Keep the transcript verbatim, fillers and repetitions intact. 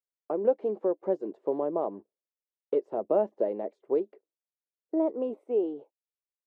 I'm looking for a present for my mum. It's her birthday next week. Let me see.